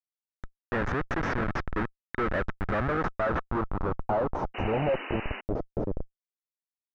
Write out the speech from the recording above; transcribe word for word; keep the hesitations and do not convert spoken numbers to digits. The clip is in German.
Der Sezessionsbrief gilt als besonderes Beispiel dieses Teils mehrheitlich.